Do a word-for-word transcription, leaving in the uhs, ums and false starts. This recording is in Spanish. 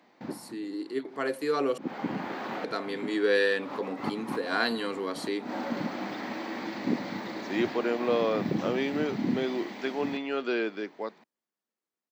Sí, y parecido a los que también viven como quince años o así. Sí, por ejemplo, a mí me, me tengo un niño de, de cuatro